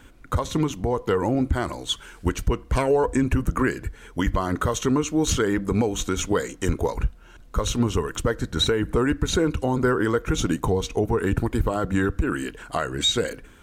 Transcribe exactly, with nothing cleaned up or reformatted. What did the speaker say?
Customers bought their own panels, which put power into the grid. We find customers will save the most this way, end quote. Customers are expected to save thirty percent on their electricity cost over a twenty-five year period, Iris said.